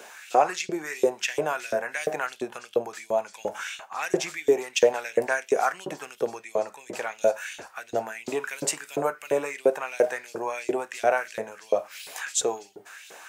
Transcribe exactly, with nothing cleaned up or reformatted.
நாலு GB variant சைனால ரெண்டாயிரத்தி நானூத்தி தொண்ணூத்தி ஒன்பது யுவானுக்கும் ஆறு ஜிபி வேரியன்ட் சைனால ரெண்டாயிரத்தி அறுநூத்தி தொண்ணூத்தி ஒன்பது யுவானுக்கும் விற்கிறாங்க. அது நம்ம இந்தியன் கரன்சிக்கு கன்வெர்ட் பண்ணல இருபத்தி நாலாயிரத்தி ஐநூறு ரூபா இருபத்தி ஆறாயிரத்தி ஐநூறு ரூபா. ஸோ